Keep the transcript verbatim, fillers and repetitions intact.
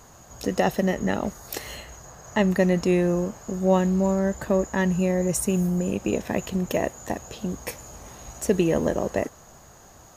It's a definite no. I'm gonna do one more coat on here to see maybe if I can get that pink to be a little bit